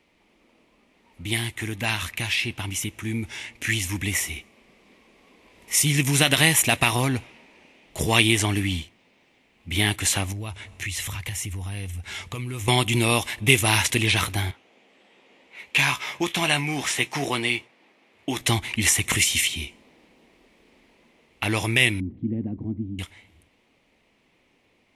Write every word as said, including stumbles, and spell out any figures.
bien que le dard caché parmi ses plumes puisse vous blesser. S'il vous adresse la parole, croyez en lui, bien que sa voix puisse fracasser vos rêves, comme le vent du nord dévaste les jardins. Car autant l'amour s'est couronné, autant il s'est crucifié. Alors même qu'il aide à grandir